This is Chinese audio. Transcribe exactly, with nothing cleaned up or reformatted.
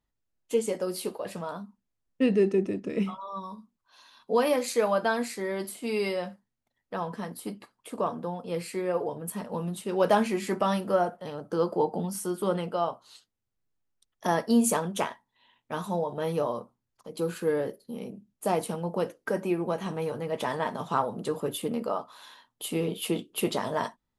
这些都去过是吗？对对对对对。哦，我也是，我当时去，让我看，去去广东也是我们才我们去，我当时是帮一个呃德国公司做那个呃音响展，然后我们有就是嗯在全国各各地，如果他们有那个展览的话，我们就会去那个去去去展览。